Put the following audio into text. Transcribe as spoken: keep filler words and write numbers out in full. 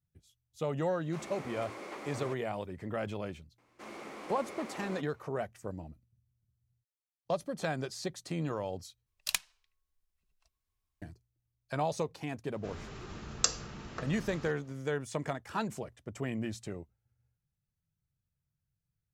So your utopia is a reality. Congratulations. Let's pretend that you're correct for a moment. Let's pretend that sixteen-year-olds can't, and also can't get abortion. And you think there, there's some kind of conflict between these two.